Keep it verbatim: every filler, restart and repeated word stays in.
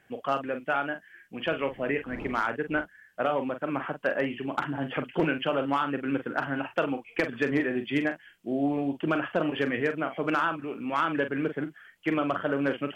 مقابله نتاعنا ونشجعوا فريقنا كما عادتنا. راهو ما ثم حتى اي جمعه احنا نحب تكون ان شاء الله المعامله بالمثل، احنا نحترموا كافه الجماهير اللي تجينا وكما نحترموا جماهيرنا ونحب نعاملوا المعامله بالمثل كما ما خلوناش ندخل